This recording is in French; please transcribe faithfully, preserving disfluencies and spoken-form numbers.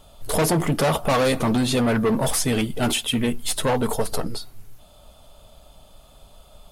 Trois ans plus tard paraît un deuxième album hors-série intitulé Histoire de Crostons.